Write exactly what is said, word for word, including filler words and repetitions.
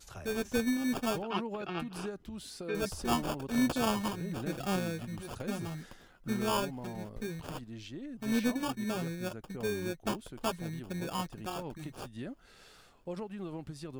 Bonjour à toutes et à tous, c'est votre émission préférée, douze treize, le moment privilégié d'échange des acteurs locaux, ceux qui font vivre notre territoire au quotidien. Aujourd'hui, nous avons le plaisir de